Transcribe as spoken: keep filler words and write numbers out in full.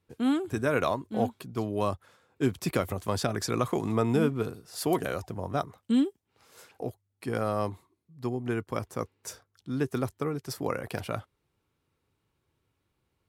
mm. tidigare idag. Mm. Och då utgick jag från att det var en kärleksrelation. Men nu mm. såg jag ju att det var en vän. Mm. Och eh, då blir det på ett sätt lite lättare och lite svårare kanske.